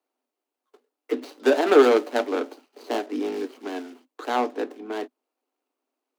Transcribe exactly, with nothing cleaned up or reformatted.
It's the Emerald Tablet, said the Englishman, proud that he might